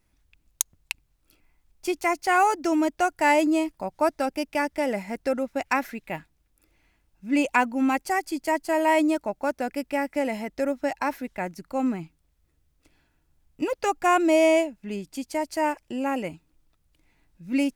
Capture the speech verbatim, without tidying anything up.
Tsitsatsawo dometɔ kae nye kɔkɔtɔ kekeake le ɣetoɖoƒe Afrika? Ʋli agumatsa tsitsatsalae nye kɔkɔtɔ kekeake le ɣetoɖoƒe Afrika dukɔ me. Nuto ka mee ʋli tsitsatsa la le? Ʋli